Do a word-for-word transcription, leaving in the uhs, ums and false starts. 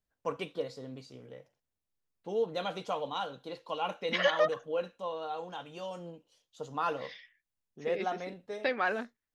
¿Por qué quieres ser invisible? Tú ya me has dicho algo mal. ¿Quieres colarte en un aeropuerto, a un avión? Eso es malo. Leer Sí, la sí, sí. mente. Soy mala.